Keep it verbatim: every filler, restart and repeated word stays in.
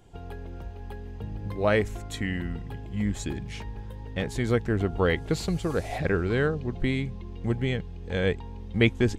life to usage, and it seems like there's a break. Just some sort of header there would be would be uh, make this